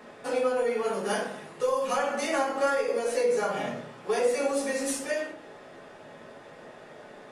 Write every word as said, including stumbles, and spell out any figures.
शनिवार रविवार होता है, तो हर दिन आपका वैसे एग्जाम है, वैसे उस बेसिस पे